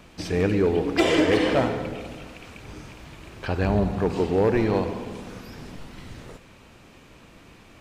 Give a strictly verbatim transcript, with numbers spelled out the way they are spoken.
Seli ovog čovjeka, kada je on progovorio